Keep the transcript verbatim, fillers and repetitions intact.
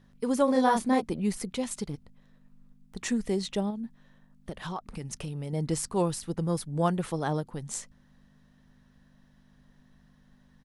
It was only last night that you suggested it. The truth is, John, that Hopkins came in and discoursed with the most wonderful eloquence.